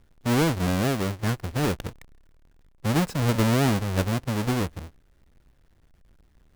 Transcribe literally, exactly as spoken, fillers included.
He is, in a way, the lack of heretic. And that's I have been learning to have nothing to do with him.